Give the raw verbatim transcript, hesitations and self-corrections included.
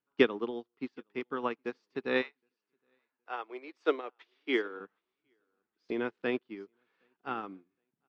get a little piece of paper like this today. Um, we need some up here. Sina, thank you. Um,